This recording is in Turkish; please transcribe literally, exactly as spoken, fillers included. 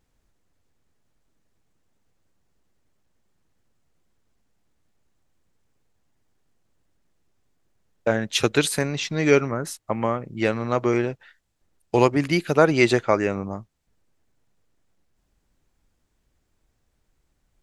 Yani çadır senin işini görmez ama yanına böyle olabildiği kadar yiyecek al yanına.